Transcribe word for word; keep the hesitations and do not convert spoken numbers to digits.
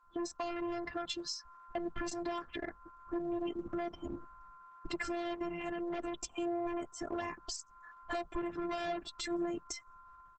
inspiring unconscious, and the prison doctor, who immediately read him, declared that it had another ten minutes elapsed. Help would have arrived too late.